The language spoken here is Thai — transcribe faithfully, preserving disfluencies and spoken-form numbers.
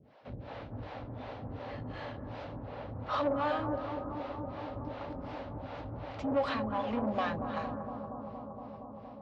เพราะว่าที่ลูกค้าน้องริมนานค่ะ